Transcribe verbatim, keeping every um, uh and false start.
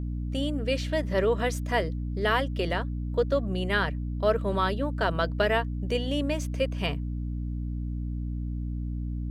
तीन विश्व धरोहर स्थल लाल किला, कुतुब मीनार और हुमायूँ का मकबरा दिल्ली में स्थित हैं।